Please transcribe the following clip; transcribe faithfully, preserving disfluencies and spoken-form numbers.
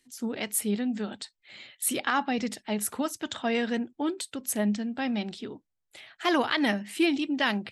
zu erzählen wird. Sie arbeitet als Kursbetreuerin und Dozentin bei MenQ. Hallo Anne, vielen lieben Dank,